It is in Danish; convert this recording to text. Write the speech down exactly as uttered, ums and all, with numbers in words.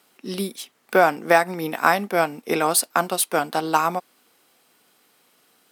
lide børn, hverken mine egne børn eller også andres børn, der larmer.